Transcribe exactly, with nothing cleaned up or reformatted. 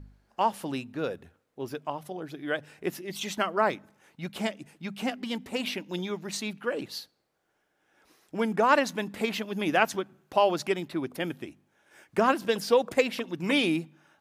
awfully good. Well, is it awful or is it right? It's, it's just not right. You can't, you can't be impatient when you have received grace. When God has been patient with me, that's what Paul was getting to with Timothy. God has been so patient with me,